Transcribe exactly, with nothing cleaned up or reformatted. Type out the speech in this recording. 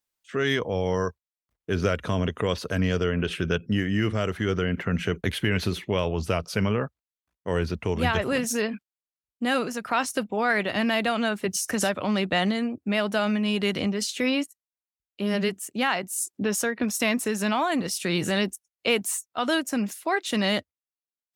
industry, or is that common across any other industry that you, you've had a few other internship experiences as well? Was that similar, or is it totally yeah, different? Yeah, it was, uh, no, it was across the board. And I don't know if it's because I've only been in male-dominated industries. And it's, yeah, it's the circumstances in all industries. And it's, it's, although it's unfortunate,